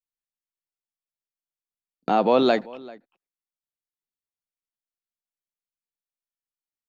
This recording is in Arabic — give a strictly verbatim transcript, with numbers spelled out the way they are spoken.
انا بقول لك.